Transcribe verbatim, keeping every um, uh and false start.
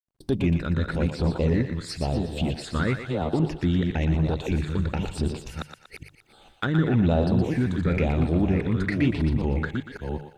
Es beginnt an der Kreuzung L zweihundertvierundzwanzig und B hundertfünfundachtzig. Eine Umleitung führt über Gernrode und Quedlinburg.